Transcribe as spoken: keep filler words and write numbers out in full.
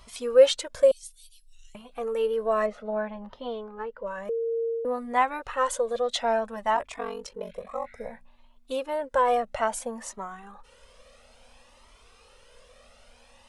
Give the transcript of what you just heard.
If you wish to please Lady Y and Lady Y's lord and king likewise, you will never pass a little child without trying to make it happier, even by a passing smile.